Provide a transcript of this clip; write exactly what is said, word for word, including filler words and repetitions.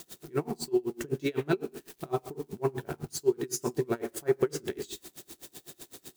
you know, so twenty milliliters uh, one gram, so it is something like five percentage.